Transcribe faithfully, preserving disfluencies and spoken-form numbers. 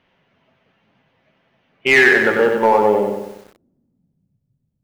Here in the mid-morning,